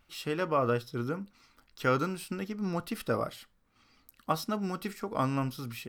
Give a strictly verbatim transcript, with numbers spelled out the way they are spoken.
şeyle bağdaştırdım. Kağıdın üstündeki bir motif de var. Aslında bu motif çok anlamsız bir şey.